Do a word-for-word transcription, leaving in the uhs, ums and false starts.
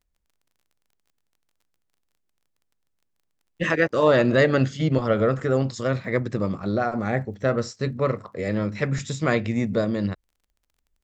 في حاجات اه يعني دايما في مهرجانات كده وانت صغير حاجات بتبقى معلقة معاك وبتاع، بس تكبر يعني ما بتحبش تسمع الجديد بقى منها.